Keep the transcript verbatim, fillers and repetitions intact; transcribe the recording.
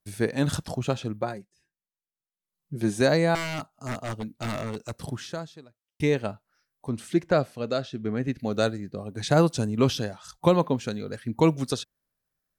ואין לך תחושה של בית. וזה היה התחושה של הקרע, קונפליקט ההפרדה שבאמת התמודדתי איתו, הרגשה הזאת שאני לא שייך, כל מקום שאני הולך, עם כל קבוצה ש...